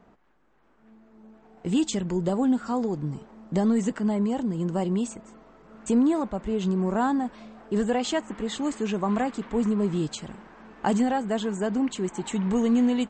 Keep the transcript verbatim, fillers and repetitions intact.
Вечер был довольно холодный, да ну и закономерно, январь месяц. Темнело по-прежнему рано, и возвращаться пришлось уже во мраке позднего вечера. Один раз даже в задумчивости чуть было не налетел